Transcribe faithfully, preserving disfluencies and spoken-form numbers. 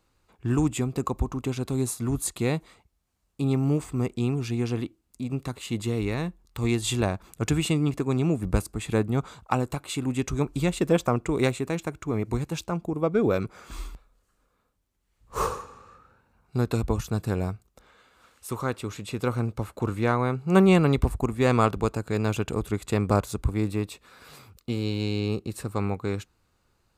ludziom tego poczucia, że to jest ludzkie i nie mówmy im, że jeżeli im tak się dzieje, to jest źle. Oczywiście nikt tego nie mówi bezpośrednio, ale tak się ludzie czują i ja się też tam czułem, ja się też tak czułem, bo ja też tam kurwa byłem. No i to chyba już na tyle. Słuchajcie, już się trochę powkurwiałem. No nie, no nie powkurwiałem, ale to była taka jedna rzecz, o której chciałem bardzo powiedzieć. I, i co wam mogę jeszcze